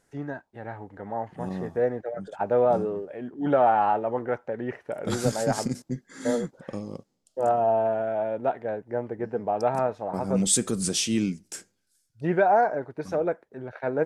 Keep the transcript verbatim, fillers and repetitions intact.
سينا يا لهوي! اتجمّعوا في ماتش آه. تاني طبعًا العداوة ال الأولى على مَجرى التاريخ تقريبًا أي حد آه. فلأ كانت جامدة جدًا بعدها آه، صراحةً موسيقى The Shield. دي بقى أنا كنت لسه إمم. هاقول لك اللي خلّاني